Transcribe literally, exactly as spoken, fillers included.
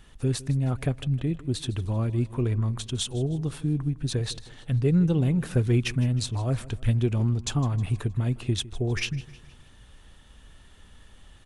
First thing our captain did was to divide equally amongst us all the food we possessed, and then the length of each man's life depended on the time he could make his portion.